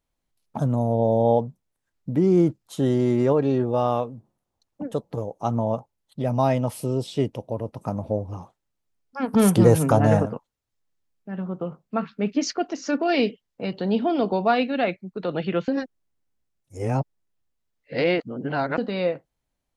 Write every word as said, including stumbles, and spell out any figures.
あのービーチよりは、うん、ちょっと、あの、山あいの涼しいところとかの方がうん、うん、好きですうん、うん、かね。なるほど。なるほど。まあ、メキシコってすごい、えっと、日本のごばいぐらい国土の広さ。え、えー、ならで、